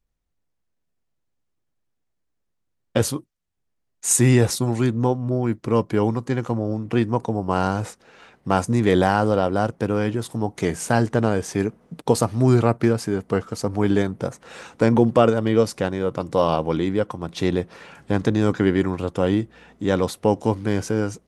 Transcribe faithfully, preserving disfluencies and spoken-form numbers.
Es, u- sí, es un ritmo muy propio. Uno tiene como un ritmo como más, más nivelado al hablar, pero ellos como que saltan a decir cosas muy rápidas y después cosas muy lentas. Tengo un par de amigos que han ido tanto a Bolivia como a Chile y han tenido que vivir un rato ahí y a los pocos meses